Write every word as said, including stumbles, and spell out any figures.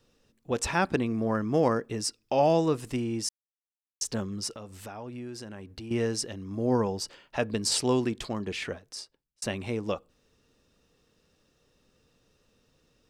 What's happening more and more is all of these systems of values and ideas and morals have been slowly torn to shreds, saying, hey, look,